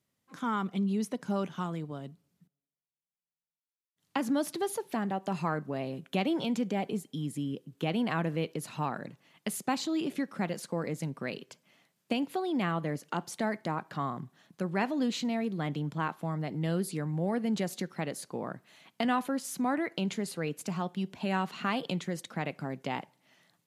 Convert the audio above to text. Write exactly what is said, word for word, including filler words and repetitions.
com and use the code Hollywood. As most of us have found out the hard way, getting into debt is easy, getting out of it is hard, especially if your credit score isn't great. Thankfully now there's Upstart dot com, the revolutionary lending platform that knows you're more than just your credit score and offers smarter interest rates to help you pay off high-interest credit card debt.